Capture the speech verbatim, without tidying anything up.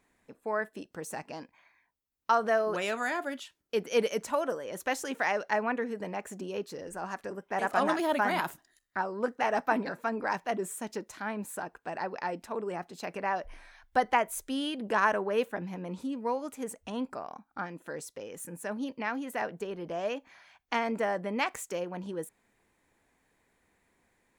four feet per second. Although way over average. It it, it totally, especially for, I, I wonder who the next D H is. I'll have to look that if up. If only we had fun, a graph. I'll look that up on your fun graph. That is such a time suck, but I, I totally have to check it out. But that speed got away from him, and he rolled his ankle on first base. And so he now he's out day to day. And uh, the next day when he was